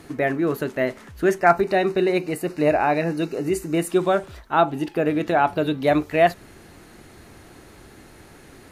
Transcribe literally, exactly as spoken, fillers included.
Band भी हो सकता है। सो इस काफ़ी टाइम पहले एक ऐसे प्लेयर आ गए थे जो जिस बेस के ऊपर आप विजिट करोगे तो आपका जो गेम क्रैश